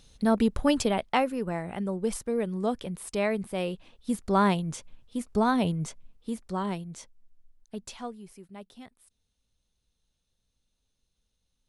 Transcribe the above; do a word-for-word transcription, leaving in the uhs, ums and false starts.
And I'll be pointed at everywhere, and they'll whisper and look and stare and say, he's blind, he's blind, he's blind. I tell you, Suvin, I can't